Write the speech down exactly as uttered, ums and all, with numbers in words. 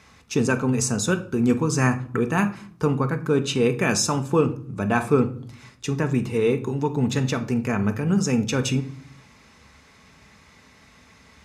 chuyển giao công nghệ sản xuất từ nhiều quốc gia, đối tác thông qua các cơ chế cả song phương và đa phương. Chúng ta vì thế cũng vô cùng trân trọng tình cảm mà các nước dành cho chính